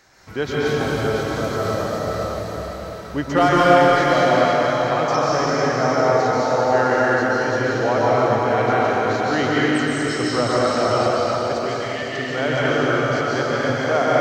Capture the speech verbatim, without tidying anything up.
Dishes. We've tried concentrating on barriers and reaches water and the street to suppress it. It's been to measure significant effect.